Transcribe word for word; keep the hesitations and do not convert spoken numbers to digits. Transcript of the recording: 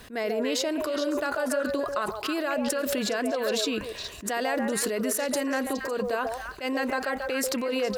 Marination करून ताका जर तूं आख्खी रात जर फ्रिजांत दवरशी जाल्यार दुसऱ्या दिसा जेन्ना तूं करता तेन्ना ताका टेस्ट बरी येता.